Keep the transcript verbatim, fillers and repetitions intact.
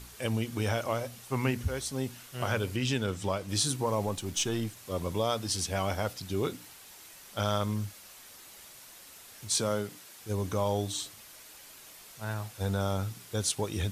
and we, we had, I, for me personally, mm. I had a vision of like, this is what I want to achieve, blah, blah, blah. This is how I have to do it. Um, and so there were goals. Wow. And uh, that's what you had